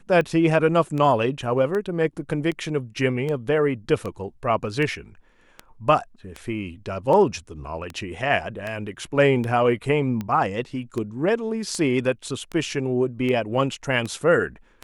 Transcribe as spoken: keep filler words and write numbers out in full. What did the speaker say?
that he had enough knowledge, however, to make the conviction of Jimmy a very difficult proposition. But if he divulged the knowledge he had, and explained how he came by it, he could readily see that suspicion would be at once transferred